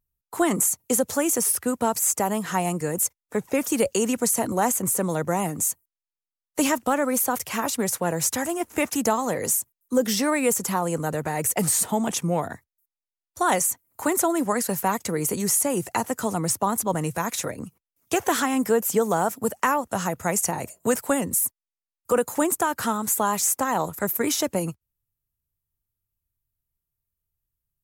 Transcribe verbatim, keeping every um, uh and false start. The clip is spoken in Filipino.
Quince is a place to scoop up stunning high-end goods for fifty to eighty percent less than similar brands. They have buttery soft cashmere sweaters starting at fifty dollars, luxurious Italian leather bags, and so much more. Plus, Quince only works with factories that use safe, ethical, and responsible manufacturing. Get the high-end goods you'll love without the high price tag with Quince. Go to quince.com slash style for free shipping